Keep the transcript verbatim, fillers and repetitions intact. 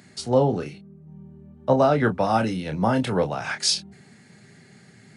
Slowly, allow your body and mind to relax.